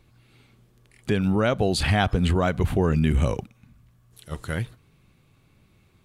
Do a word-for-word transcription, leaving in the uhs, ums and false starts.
then Rebels happens right before A New Hope. Okay.